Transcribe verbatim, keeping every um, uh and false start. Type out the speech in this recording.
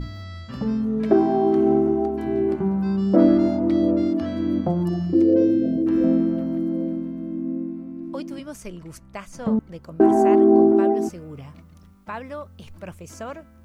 Hoy tuvimos el gustazo de conversar con Pablo Segura. Pablo es profesor